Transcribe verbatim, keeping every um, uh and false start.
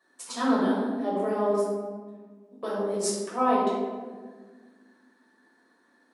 Stamina had roused, well, his pride.